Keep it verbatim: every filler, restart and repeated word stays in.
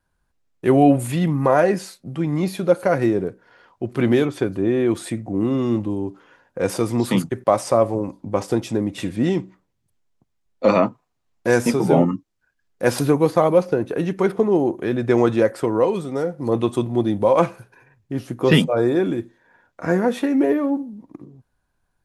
Eu ouvi mais do início da carreira. O primeiro C D, o segundo, essas músicas Sim. que passavam bastante na M T V, Aham. Tempo essas bom, eu, né? essas eu gostava bastante. Aí depois, quando ele deu uma de Axl Rose, né? Mandou todo mundo embora e ficou Sim. só ele. Aí eu achei meio.